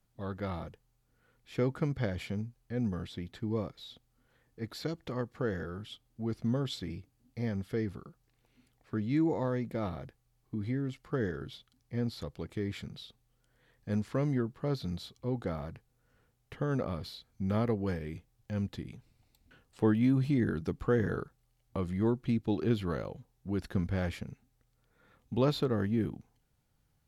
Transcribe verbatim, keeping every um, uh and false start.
our God, show compassion and mercy to us. Accept our prayers with mercy and favor, for you are a God who hears prayers and supplications. And from your presence, O God, turn us not away empty. For you hear the prayer of your people Israel with compassion. Blessed are you,